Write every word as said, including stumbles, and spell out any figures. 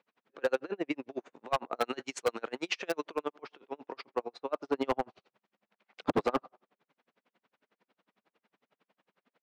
порядок денний, він був вам надісланий раніше електронною поштою, тому прошу проголосувати за нього. Хто за?